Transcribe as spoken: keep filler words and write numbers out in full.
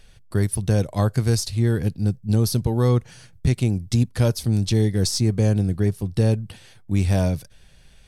Grateful Dead archivist here at No Simple Road, picking deep cuts from the Jerry Garcia Band and the Grateful Dead. We have